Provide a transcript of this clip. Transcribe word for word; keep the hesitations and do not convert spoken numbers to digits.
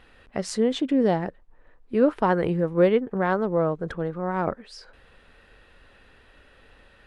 As soon as you do that, you will find that you have ridden around the world in twenty-four hours.